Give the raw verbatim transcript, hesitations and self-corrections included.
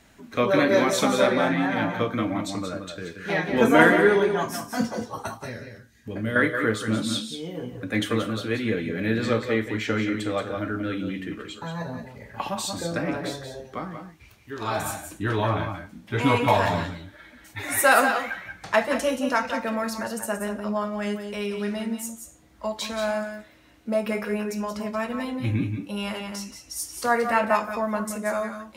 Coconut, well, you want some of that money? Yeah, Coconut wants some of that too. Yeah, well, Mary, I really don't spend a lot there. Well, Merry Christmas, yeah. And thanks for letting us video you. And it is okay if we show you to like one hundred million YouTubers. I don't care. Awesome, thanks. Bye. You're live. You're live. There's no pausing. So, I've been taking Doctor Gilmore's Meta seven along with a women's Ultra Mega Greens multivitamin, mm-hmm. and started that about four months ago.